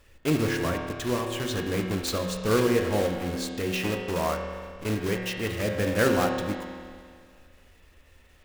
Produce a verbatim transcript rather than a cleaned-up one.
English-like, the two officers had made themselves thoroughly at home in the station abroad, in which it had been their lot to be